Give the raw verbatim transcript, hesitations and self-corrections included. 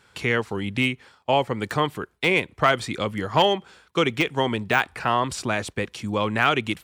Care for E D, all from the comfort and privacy of your home. Go to get roman dot com slash bet Q L now to get